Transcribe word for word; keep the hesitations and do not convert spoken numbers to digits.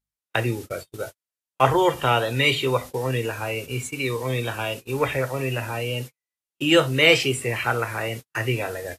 adigu ka suga aroortaada meeshii wax ku cuni lahaayeen ee sidii u cuni lahaayeen iyo waxay cuni lahaayeen iyo meeshii seexan lahaayeen adiga laga